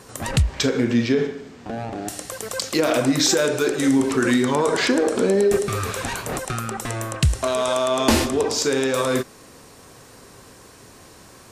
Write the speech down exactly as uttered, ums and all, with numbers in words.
Techno D J. Yeah, and he said that you were pretty hot shit, mate. Um, what say I...